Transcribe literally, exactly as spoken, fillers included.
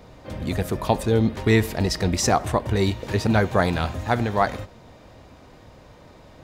You're going to feel confident with, and it's going to be set up properly. It's a no-brainer. Having the right